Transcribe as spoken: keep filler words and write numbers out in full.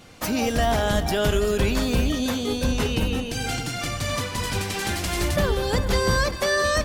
थिला जरूरी